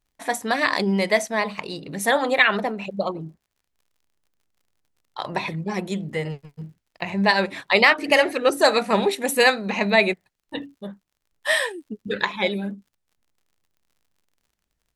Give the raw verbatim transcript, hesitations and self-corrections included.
فاسمها ان ده اسمها الحقيقي، بس انا منيرة عامة بحبه قوي. آه، بحبها جدا. بحبها قوي، اي نعم في كلام في النص ما بفهموش، بس انا بحبها جدا. بتبقى حلوة.